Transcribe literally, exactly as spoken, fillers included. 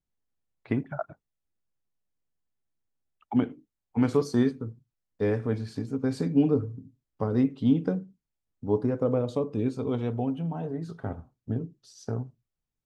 Quem, cara? Come- Começou sexta. É, foi de sexta até segunda. Parei quinta, voltei a trabalhar só terça. Hoje é bom demais isso, cara. Meu Deus do céu.